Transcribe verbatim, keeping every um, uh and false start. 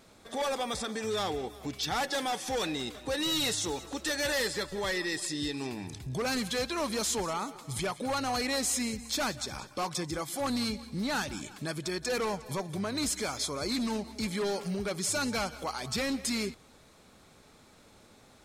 kuwala pa masambiru yawo kuchaja mafoni kweniso kutegerezya ku wairesi yenu. Gulani viteletero vya sola vyakuwa na wairesi chaja pa kuchajira foni nyari na viteletero vya kugumaniska sola inu ivyo munga visanga kwa agenti